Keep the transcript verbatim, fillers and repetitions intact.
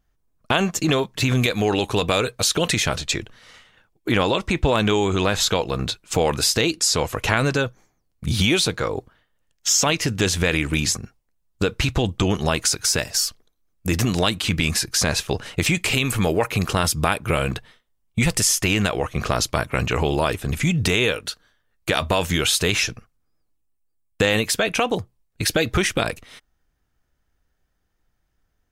And, you know, to even get more local about it, a Scottish attitude. You know, a lot of people I know who left Scotland for the States or for Canada years ago cited this very reason, that people don't like success. They didn't like you being successful. If you came from a working class background, you had to stay in that working class background your whole life. And if you dared get above your station, then expect trouble, expect pushback.